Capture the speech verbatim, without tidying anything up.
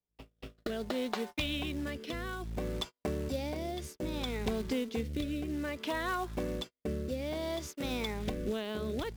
Well, did you feed my cow? Yes, ma'am. Well, did you feed my cow? Yes, ma'am. Well, what